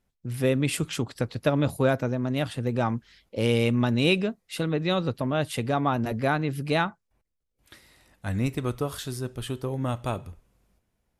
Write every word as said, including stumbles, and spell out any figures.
ומישהו שהוא קצת יותר מחויית, אז אני מניח שזה גם אה, מנהיג של מדינות, זאת אומרת שגם ההנהגה נפגעה. אני הייתי בטוח שזה פשוט ההוא מהפאב.